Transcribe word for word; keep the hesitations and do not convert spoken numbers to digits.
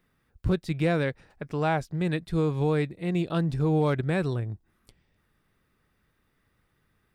put together at the last minute to avoid any untoward meddling.